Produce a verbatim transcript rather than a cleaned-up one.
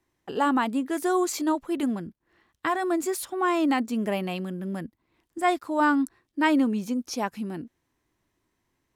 लामानि गोजौसिनाव फैदोंमोन आरो मोनसे समायना दिंग्रायनाय मोनदोंमोन जायखौ आं नायनो मिजिं थिआखैमोन।